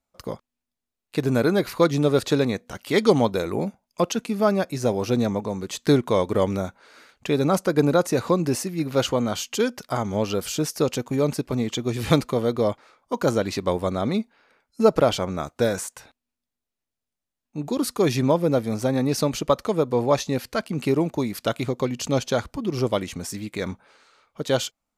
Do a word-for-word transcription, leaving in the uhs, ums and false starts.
Kiedy na rynek wchodzi nowe wcielenie takiego modelu, oczekiwania i założenia mogą być tylko ogromne. Czy jedenasta generacja Hondy Civic weszła na szczyt, a może wszyscy oczekujący po niej czegoś wyjątkowego okazali się bałwanami? Zapraszam na test. Górsko-zimowe nawiązania nie są przypadkowe, bo właśnie w takim kierunku i w takich okolicznościach podróżowaliśmy Civiciem. Chociaż